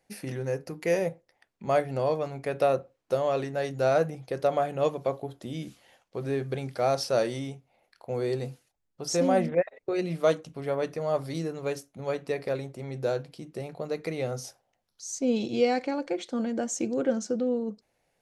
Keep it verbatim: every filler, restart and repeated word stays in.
filho, né? Tu quer mais nova, não quer estar tão ali na idade, quer estar mais nova para curtir, poder brincar, sair com ele. Você é mais Sim, velho, ele vai, tipo, já vai ter uma vida, não vai, não vai ter aquela intimidade que tem quando é criança. sim. E é aquela questão, né, da segurança do,